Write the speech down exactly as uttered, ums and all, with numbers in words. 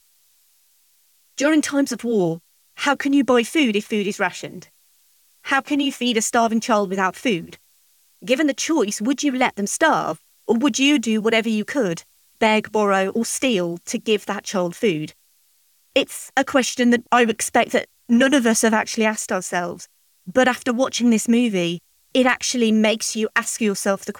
During times of war, how can you buy food if food is rationed? How can you feed a starving child without food? Given the choice, would you let them starve, or would you do whatever you could, beg, borrow, or steal to give that child food? It's a question that I would expect that none of us have actually asked ourselves. But after watching this movie, it actually makes you ask yourself the